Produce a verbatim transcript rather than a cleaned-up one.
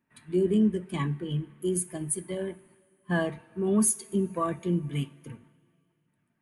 during the campaign is considered her most important breakthrough.